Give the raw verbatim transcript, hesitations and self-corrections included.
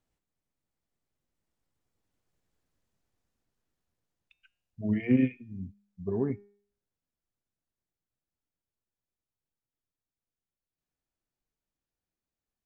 Oui, ben oui.